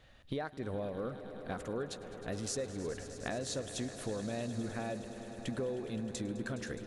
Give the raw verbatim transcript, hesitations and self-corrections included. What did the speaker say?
He acted, however, afterwards, as he said he would, as substitute for a man who had to go into the country.